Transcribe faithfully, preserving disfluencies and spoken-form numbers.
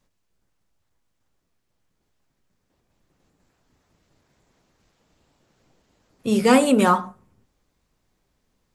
乙肝疫苗。